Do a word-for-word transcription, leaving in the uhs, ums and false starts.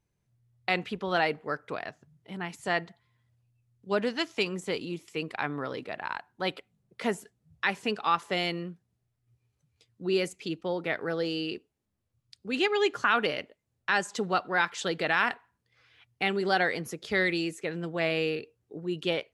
and people that I'd worked with. And I said, what are the things that you think I'm really good at? Like, because I think often we as people get really, we get really clouded as to what we're actually good at. And we let our insecurities get in the way. We get